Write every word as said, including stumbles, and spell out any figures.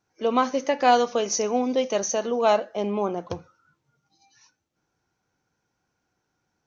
Lo más destacado fue el segundo y tercer lugar en Mónaco.